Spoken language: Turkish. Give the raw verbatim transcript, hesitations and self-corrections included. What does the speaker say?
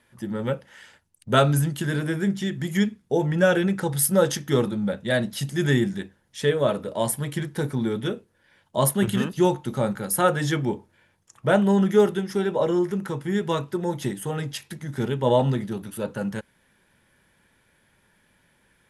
Diyeyim hemen. Ben bizimkilere dedim ki bir gün o minarenin kapısını açık gördüm ben. Yani kilitli değildi. Şey vardı, asma kilit takılıyordu. Asma Hı hı. kilit yoktu kanka. Sadece bu. Ben de onu gördüm. Şöyle bir araladım kapıyı. Baktım okey. Sonra çıktık yukarı. Babamla gidiyorduk zaten.